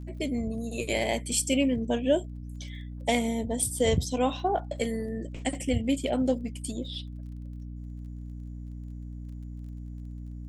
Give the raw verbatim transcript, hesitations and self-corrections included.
إني آه، تشتري من بره. آه، بس بصراحة الأكل البيتي أنضف بكتير.